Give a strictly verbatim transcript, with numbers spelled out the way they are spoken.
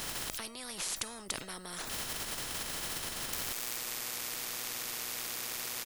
I nearly stormed at Mama.